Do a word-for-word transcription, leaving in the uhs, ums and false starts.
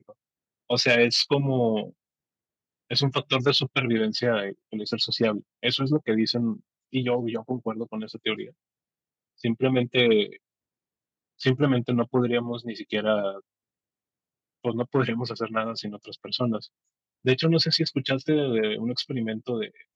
O sea, es como es un factor de supervivencia el el ser sociable. Eso es lo que dicen, y yo yo concuerdo con esa teoría. Simplemente simplemente no podríamos ni siquiera, pues, no podríamos hacer nada sin otras personas. De hecho, no sé si escuchaste de de un experimento de